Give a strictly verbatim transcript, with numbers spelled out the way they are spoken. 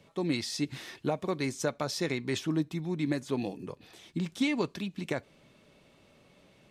Messi, la protesta passerebbe sulle tivù di mezzo mondo. Il Chievo triplica